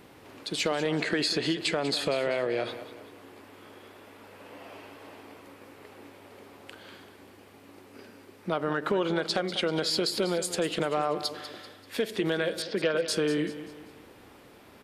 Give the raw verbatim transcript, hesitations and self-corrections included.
to try and increase the heat transfer area. Now I've been recording the temperature in this system. It's taken about fifty minutes to get it to